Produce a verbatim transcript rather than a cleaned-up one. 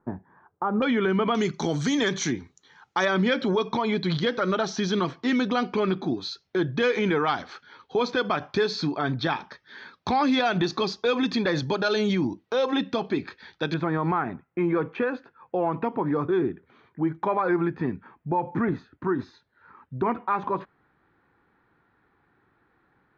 I know you remember me conveniently. I am here to welcome you to yet another season of Immigrant Chronicles, A Day in the Life, hosted by Tesu and Jack. Come here and discuss everything that is bothering you, every topic that is on your mind, in your chest or on top of your head. We cover everything. But please, please, don't ask us